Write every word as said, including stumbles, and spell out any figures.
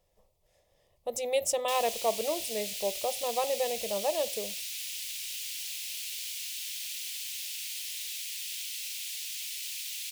Want die mits en maar heb ik al benoemd in deze podcast, maar wanneer ben ik er dan wel naartoe?